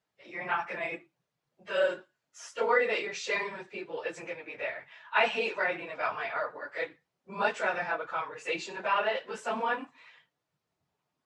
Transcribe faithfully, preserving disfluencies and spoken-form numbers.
you're not going to, the story that you're sharing with people isn't going to be there. I hate writing about my artwork. I'd much rather have a conversation about it with someone.